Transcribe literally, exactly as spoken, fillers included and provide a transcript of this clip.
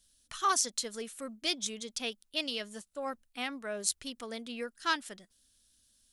positively forbid you to take any of the Thorpe Ambrose people into your confidence.